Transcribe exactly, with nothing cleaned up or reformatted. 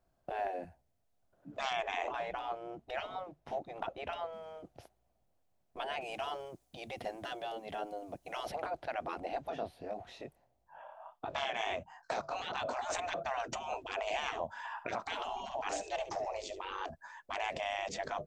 네. 네네. 아, 이런, 이런, 부, 그러니까 이런, 만약에 이런 일이 된다면이라는, 막 이런 생각들을 많이 해보셨어요, 혹시? 아, 네네. 가끔마다 그런 생각들을 좀 많이 해요. 아까도 말씀드린 부분이지만, 만약에 제가